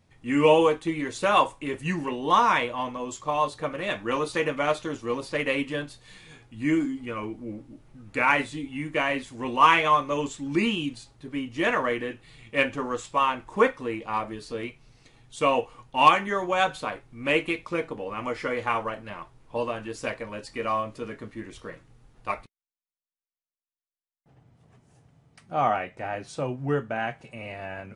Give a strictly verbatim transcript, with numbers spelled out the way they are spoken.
You owe it to yourself if you rely on those calls coming in. Real estate investors, real estate agents, you you know, guys, you, you guys rely on those leads to be generated and to respond quickly, obviously. So on your website, make it clickable. And I'm going to show you how right now. Hold on just a second. Let's get on to the computer screen. Talk to you. All right, guys. So we're back, and